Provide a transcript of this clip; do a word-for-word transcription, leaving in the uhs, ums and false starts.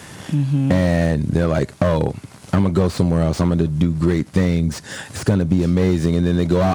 mm-hmm. and they're like, oh, I'm going to go somewhere else. I'm going to do great things. It's going to be amazing. And then they go out